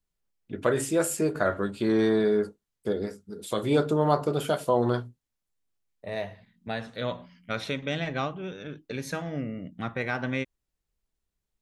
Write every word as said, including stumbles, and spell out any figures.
E parecia ser, cara, porque é, só via a turma matando o chefão, né? É, mas eu, eu achei bem legal. do- Eles são uma pegada meio